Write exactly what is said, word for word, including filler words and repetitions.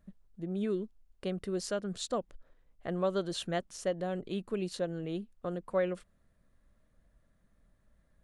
The mule came to a sudden stop, and Mother de Smet sat down equally suddenly on a coil of